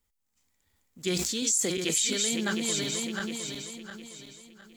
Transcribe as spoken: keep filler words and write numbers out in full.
Děti se těšily na kolo.